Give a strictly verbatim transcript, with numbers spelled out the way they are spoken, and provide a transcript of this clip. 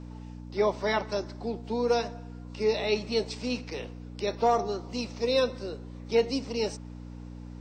de oferta de cultura que a identifique, que a torne diferente, que a diferencia.